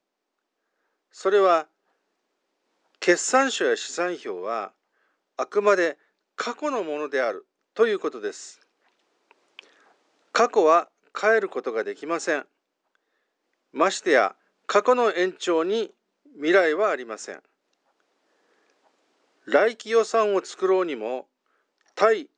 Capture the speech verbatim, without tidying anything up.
それは決算書や試算表はあくまで過去のものであるということです。過去は変えることができません。ましてや過去の延長に未来はありません。来期予算を作ろうにも対